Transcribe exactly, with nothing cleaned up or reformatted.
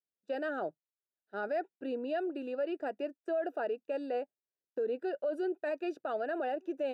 जेन्ना हांव, हांवें प्रिमियम डिलिव्हरी खातीर चड फारीक केल्लें, तरीकय अजून पॅकेज पावना म्हळ्यार कितें?